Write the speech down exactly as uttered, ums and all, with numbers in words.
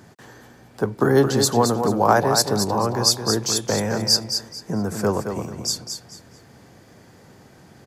The bridge is one of the widest and longest bridge spans in the Philippines.